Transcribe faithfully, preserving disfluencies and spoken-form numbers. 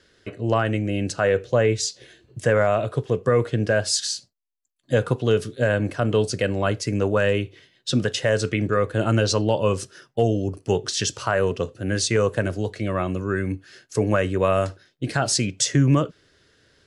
like, lining the entire place. There are a couple of broken desks, a couple of um, candles, again, lighting the way. Some of the chairs have been broken, and there's a lot of old books just piled up. And as you're kind of looking around the room from where you are, you can't see too much.